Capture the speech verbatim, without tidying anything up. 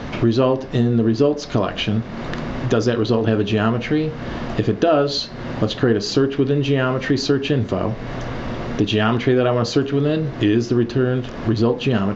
result in the results collection. Does that result have a geometry? If it does, let's create a search within geometry search info. The geometry that I want to search within is the returned result geometry.